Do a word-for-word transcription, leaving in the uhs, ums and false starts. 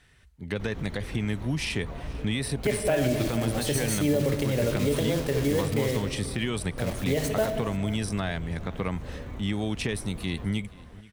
гадать на кофейной гуще, но если представить, что там изначально был какой-то конфликт, возможно, очень серьезный конфликт, о котором мы не знаем и о котором его участники не